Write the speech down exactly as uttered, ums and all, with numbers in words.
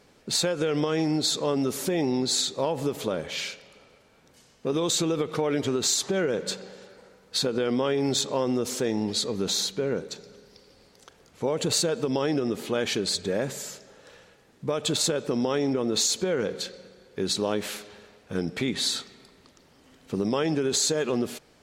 set their minds on the things of the flesh. But those who live according to the Spirit set their minds on the things of the Spirit. For to set the mind on the flesh is death, but to set the mind on the Spirit is life and peace. For the mind that is set on the